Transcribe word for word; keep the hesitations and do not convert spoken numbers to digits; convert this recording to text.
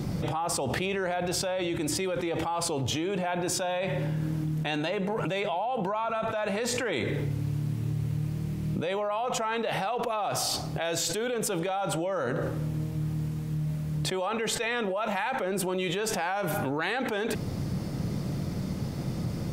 The Apostle Peter had to say. You can see what the Apostle Jude had to say. And they, they all brought up that history. They were all trying to help us as students of God's Word to understand what happens when you just have rampant